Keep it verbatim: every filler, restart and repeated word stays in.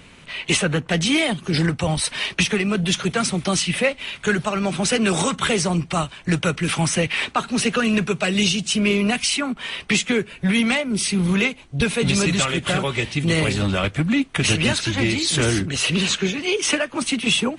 Et ça date pas d'hier que je le pense, puisque les modes de scrutin sont ainsi faits que le Parlement français ne représente pas le peuple français. Par conséquent, il ne peut pas légitimer une action, puisque lui-même, si vous voulez, de fait mais du mode de scrutin... Mais c'est dans les prérogatives du président de la République que de décider seul. Mais c'est bien ce que je dis, c'est la Constitution